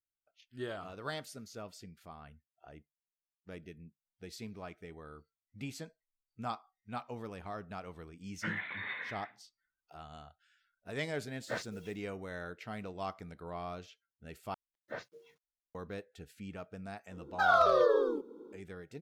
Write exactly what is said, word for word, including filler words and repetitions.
Yeah. Uh, the ramps themselves seemed fine. I, they didn't, they seemed like they were decent, not, not overly hard, not overly easy shots. Uh, I think there's an instance in the video where trying to lock in the garage, and they fire orbit to feed up in that, and the ball, either it didn't